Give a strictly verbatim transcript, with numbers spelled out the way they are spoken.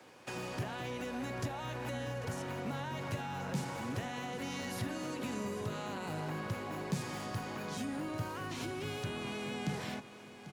Light in the darkness, my God, that is who you are. You are here.